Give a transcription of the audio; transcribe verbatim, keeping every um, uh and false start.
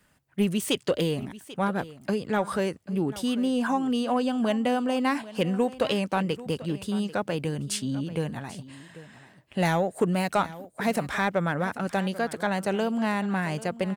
รีวิสิตตัวเองว่าแบบเอ้ยเราเคยอยู่ที่นี่ห้องนี้โอ้ยังเหมือนเดิมเลยนะเห็นรูปตัวเองตอนเด็กๆอยู่ที่นี่ก็ไปเดินชี้เดินอะไรแล้วคุณแม่ก็ให้สัมภาษณ์ประมาณว่าเออตอนนี้ก็จะกำลังจะเริ่มงานใหม่จะเป็น